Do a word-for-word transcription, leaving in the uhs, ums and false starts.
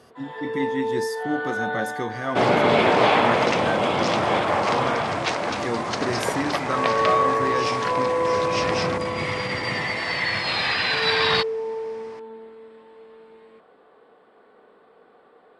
Tenho que pedir desculpas, rapaz, que eu realmente não estou com uma atividade para fazer agora. Eu preciso dar uma pausa e a gente continua.